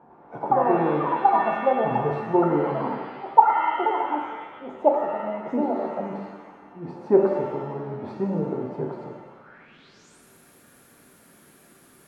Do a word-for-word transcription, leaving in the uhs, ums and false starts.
Из текста, объяснение этого текста.